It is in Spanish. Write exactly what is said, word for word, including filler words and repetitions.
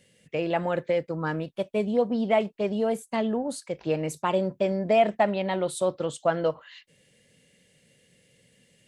y la muerte de tu mami, que te dio vida y te dio esta luz que tienes para entender también a los otros cuando